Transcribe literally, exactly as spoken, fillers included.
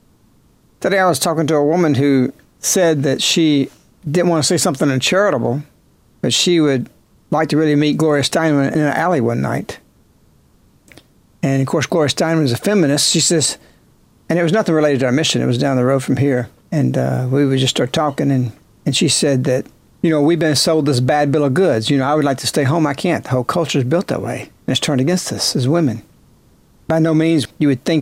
Today I was talking to a woman who said that she didn't want to say something uncharitable, but she would like to really meet Gloria Steinem in an alley one night. And of course, Gloria Steinem is a feminist. She says, and it was nothing related to our mission. It was down the road from here. And uh, we would just start talking, and, and she said that, you know, we've been sold this bad bill of goods. You know, I would like to stay home. I can't. The whole culture is built that way. And it's turned against us as women. By no means you would think